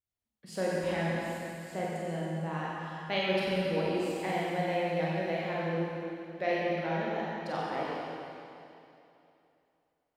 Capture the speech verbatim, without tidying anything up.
So the parents said to them that they were twin boys, and when they were younger, they had a little baby brother that died.